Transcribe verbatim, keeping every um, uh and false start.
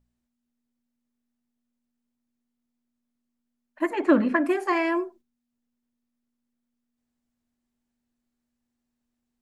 Thế thì thử đi Phan Thiết xem.